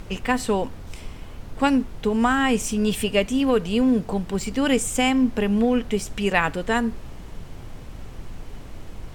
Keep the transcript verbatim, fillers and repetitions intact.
il caso quanto mai significativo di un compositore sempre molto ispirato, tanto